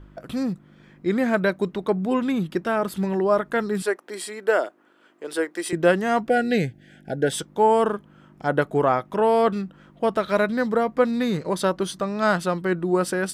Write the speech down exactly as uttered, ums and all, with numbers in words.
Hmm, ini ada kutu kebul nih, kita harus mengeluarkan insektisida. Insektisidanya apa nih? Ada skor, ada kurakron. Wah, takarannya berapa nih? Oh, satu setengah sampai dua cc.